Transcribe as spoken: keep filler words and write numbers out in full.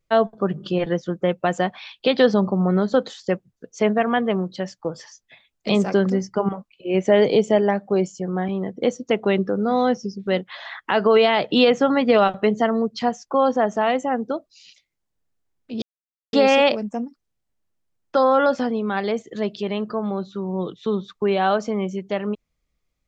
porque resulta y pasa que ellos son como nosotros, se, se enferman de muchas cosas. Exacto. Entonces, como que esa, esa es la cuestión, imagínate, eso te cuento, no, estoy súper agobiada y eso me lleva a pensar muchas cosas, ¿sabes, Santo? Y eso, Que cuéntame. todos los animales requieren como su, sus cuidados en ese término